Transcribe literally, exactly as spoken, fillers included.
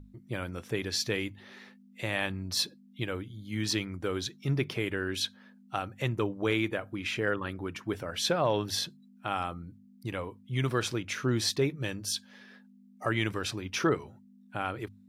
you know, in the theta state, and, you know, using those indicators um, and the way that we share language with ourselves, um, you know, universally true statements are universally true. Uh, if